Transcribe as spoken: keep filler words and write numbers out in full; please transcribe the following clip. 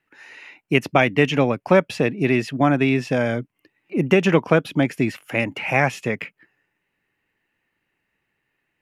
It's by Digital Eclipse. It, it is one of these, uh, Digital Eclipse makes these fantastic